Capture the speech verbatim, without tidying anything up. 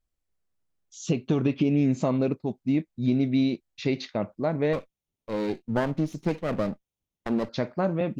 sektördeki yeni insanları toplayıp yeni bir şey çıkarttılar ve e, One Piece'i tekrardan anlatacaklar ve bu